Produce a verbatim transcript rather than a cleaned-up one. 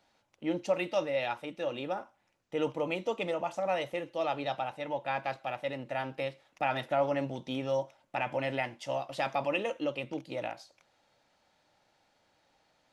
y un chorrito de aceite de oliva. Te lo prometo que me lo vas a agradecer toda la vida para hacer bocatas, para hacer entrantes, para mezclarlo con embutido, para ponerle anchoa, o sea, para ponerle lo que tú quieras.